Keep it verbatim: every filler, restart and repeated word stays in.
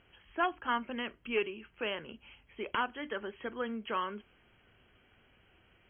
Self-confident beauty Franny is the object of a sibling John's